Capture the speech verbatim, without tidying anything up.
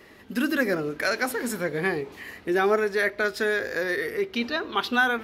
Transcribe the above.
দূরে দূরে কেন কাছাকাছি থাকে। হ্যাঁ এই যে আমার যে একটা হচ্ছে কিটা মাসনার